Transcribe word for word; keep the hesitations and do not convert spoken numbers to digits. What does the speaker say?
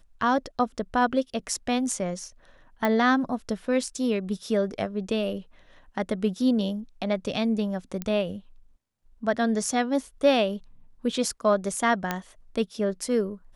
Out of the public expenses, a lamb of the first year be killed every day, at the beginning and at the ending of the day. But on the seventh day, which is called the Sabbath, they kill two,